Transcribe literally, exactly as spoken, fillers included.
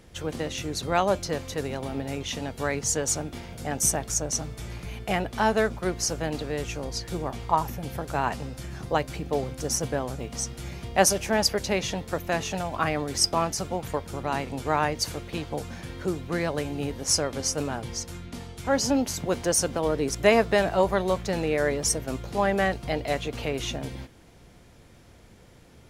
with issues relative to the elimination of racism and sexism, and other groups of individuals who are often forgotten, like people with disabilities. As a transportation professional, I am responsible for providing rides for people who really need the service the most. Persons with disabilities, they have been overlooked in the areas of employment and education.